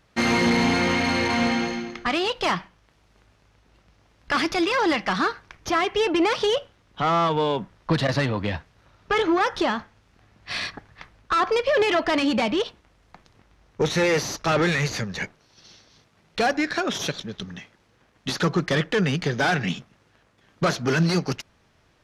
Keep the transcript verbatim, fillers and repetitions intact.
अरे ये क्या? कहाँ चल दिया वो लड़का? हाँ, चाय पिए बिना ही? हाँ, वो कुछ ऐसा ही हो गया। पर हुआ क्या? आपने भी उन्हें रोका नहीं डैडी? उसे इस काबिल नहीं समझा। क्या देखा उस शख्स में तुमने, जिसका कोई कैरेक्टर नहीं, किरदार नहीं, बस बुलंदियों को